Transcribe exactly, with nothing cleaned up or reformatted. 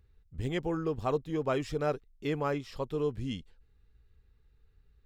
ভেঙে পড়ল ভারতীয় বায়ুসেনার এমআই সতেরো ভি